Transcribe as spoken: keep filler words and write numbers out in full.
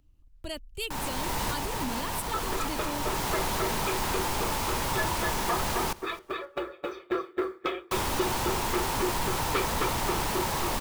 प्रत्येकजण आधी मलाच का दोष देतो?